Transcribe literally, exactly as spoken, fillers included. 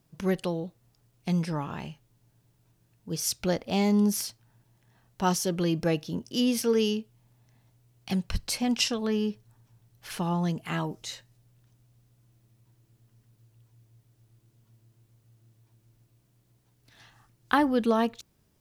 brittle, and dry, with split ends, possibly breaking easily, and potentially falling out. I would like